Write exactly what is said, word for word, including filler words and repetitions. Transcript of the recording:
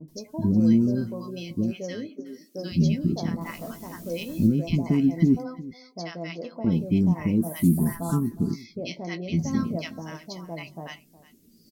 sẽ phát triển từ một miền thế giới, rồi chiếu trở lại tràn thế, hiện tại thần thông trở về giữa quan hiện tại và tà vọng, hiện thần biến giao nhập vào trong cảnh Phật.